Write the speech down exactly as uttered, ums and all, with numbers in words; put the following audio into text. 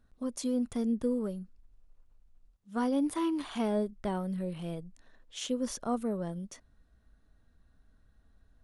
What do you intend doing? Valentine held down her head. She was overwhelmed.